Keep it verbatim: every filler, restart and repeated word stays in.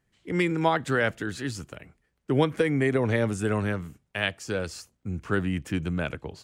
I mean, the mock drafters, here's the thing. The one thing they don't have is they don't have access and privy to the medicals.